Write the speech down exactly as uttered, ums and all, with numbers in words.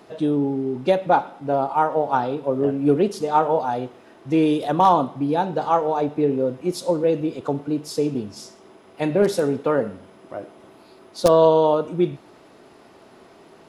You get back the R O I, or yeah. you reach the R O I, the amount beyond the R O I period, it's already a complete savings. And there's a return. Right. So with